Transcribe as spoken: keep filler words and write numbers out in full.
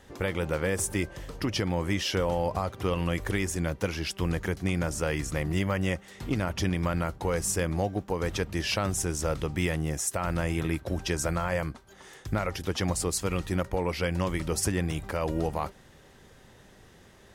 pregleda vesti, čućemo više o aktuelnoj krizi na tržištu nekretnina za iznajmljivanje i načinima na koje se mogu povećati šanse za dobijanje stana ili kuće za najam. Naročito ćemo se osvrnuti na položaj novih doseljenika u ovakvom